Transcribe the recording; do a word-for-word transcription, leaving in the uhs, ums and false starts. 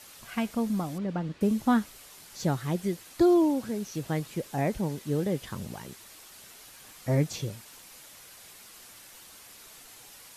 hai câu mẫu là bằng tiếng Hoa. 小孩子都很喜欢去儿童游乐场玩，而且